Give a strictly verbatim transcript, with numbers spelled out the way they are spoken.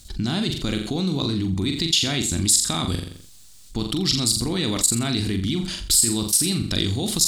Навіть переконували любити чай замість кави. Потужна зброя в арсеналі грибів – псилоцин та його фосфорисовані